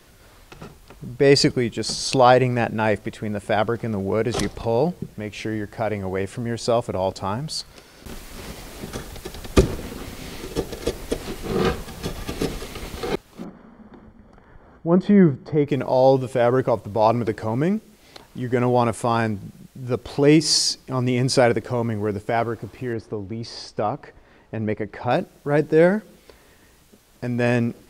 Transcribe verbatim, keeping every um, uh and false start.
Basically just sliding that knife between the fabric and the wood as you pull. Make sure you're cutting away from yourself at all times. Once you've taken all the fabric off the bottom of the combing, you're going to want to find the place on the inside of the combing where the fabric appears the least stuck and make a cut right there. And then